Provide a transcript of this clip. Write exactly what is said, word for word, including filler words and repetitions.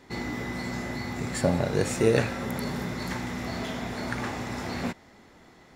Take some of this here.